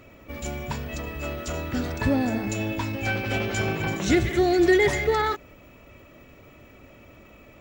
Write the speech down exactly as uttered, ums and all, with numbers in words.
Par toi, je fonde l'espoir.